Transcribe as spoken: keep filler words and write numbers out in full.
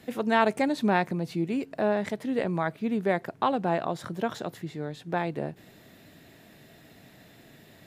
Even wat nader kennis maken met jullie. Uh, Gertrude en Mark, jullie werken allebei als gedragsadviseurs bij de